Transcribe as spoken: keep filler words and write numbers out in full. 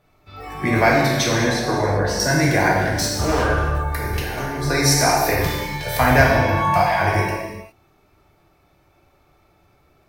We invite you to join us for one of our Sunday gatherings or go to gathering place dot faith to find out more about how to get there.